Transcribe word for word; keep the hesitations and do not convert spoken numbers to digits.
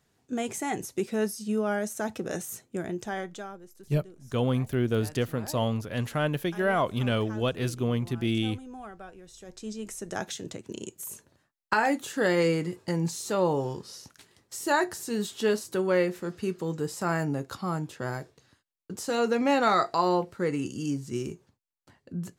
Makes sense, because you are a succubus. Your entire job is to yep. seduce. Going through those That's different right. songs and trying to figure out, you know, what is going to be. Tell me more about your strategic seduction techniques. I trade in souls. Sex is just a way for people to sign the contract. So the men are all pretty easy.